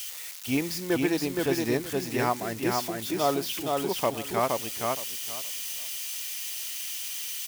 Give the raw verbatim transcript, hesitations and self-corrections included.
Geben Sie mir Geben bitte Sie den Präsidenten, Präsidenten, Sie haben ein dysfunktionales Strukturfabrikat.